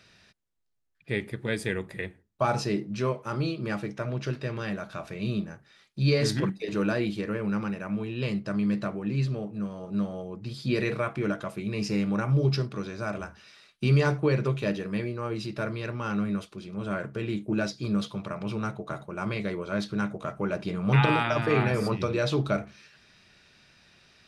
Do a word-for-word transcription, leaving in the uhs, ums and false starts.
¿Qué, qué puede ser o qué? Parce, yo, a mí me afecta mucho el tema de la cafeína y es Ujú. porque yo la digiero de una manera muy lenta. Mi metabolismo no, no digiere rápido la cafeína y se demora mucho en procesarla. Y me acuerdo que ayer me vino a visitar mi hermano y nos pusimos a ver películas y nos compramos una Coca-Cola Mega y vos sabes que una Coca-Cola tiene un montón de cafeína Ah, y un montón de sí. azúcar.